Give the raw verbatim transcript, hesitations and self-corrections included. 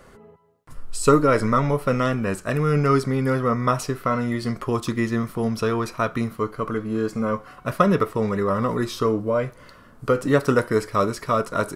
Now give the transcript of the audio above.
So guys, Manuel Fernandes, anyone who knows me knows I'm a massive fan of using Portuguese informs. I always have been for a couple of years now. I find they perform really well, I'm not really sure why. But you have to look at this card. This card's at